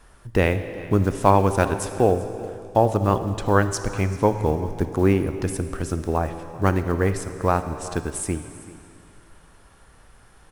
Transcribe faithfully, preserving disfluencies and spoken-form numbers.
Day, when the thaw was at its full, all the mountain torrents became vocal with the glee of disimprisoned life, running a race of gladness to the sea.